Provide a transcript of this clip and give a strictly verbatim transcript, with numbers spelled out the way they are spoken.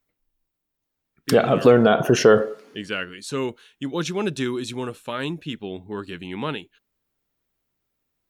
Yeah, I've learned that for sure. Exactly. So you, what you want to do is you want to find people who are giving you money.